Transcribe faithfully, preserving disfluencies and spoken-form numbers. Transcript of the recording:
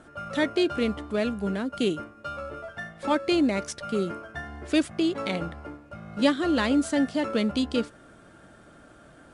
thirty print twelve Guna k, forty next k, fifty and यहाँ line संख्या बीस के